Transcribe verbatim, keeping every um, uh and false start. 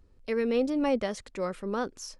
It remained in my desk drawer for months.